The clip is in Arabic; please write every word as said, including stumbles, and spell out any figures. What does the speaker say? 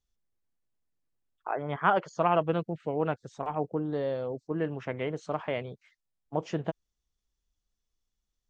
يعني حقك الصراحه، ربنا يكون في عونك الصراحه، وكل وكل المشجعين الصراحه يعني. ماتش انتهى